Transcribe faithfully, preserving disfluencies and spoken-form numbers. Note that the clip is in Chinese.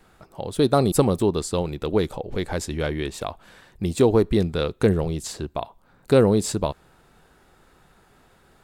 哦，所以当你这么做的时候，你的胃口会开始越来越小，你就会变得更容易吃饱，更容易吃饱。